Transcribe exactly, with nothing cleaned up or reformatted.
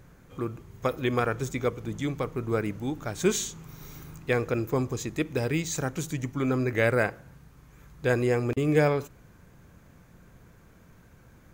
lima ratus tiga puluh tujuh, empat puluh dua ribu kasus yang confirm positif dari seratus tujuh puluh enam negara, dan yang meninggal